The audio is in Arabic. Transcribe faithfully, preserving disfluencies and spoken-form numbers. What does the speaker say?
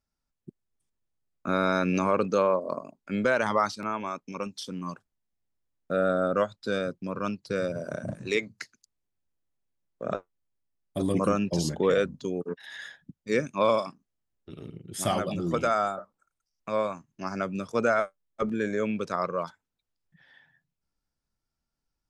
آه النهارده امبارح بقى عشان انا ما اتمرنتش النهارده. آه رحت اتمرنت آه ليج. الله يكون في اتمرنت عونك يعني. سكواد و ايه اه ما احنا صعب قوي. بناخدها. اه ما احنا بناخدها قبل اليوم بتاع الراحة.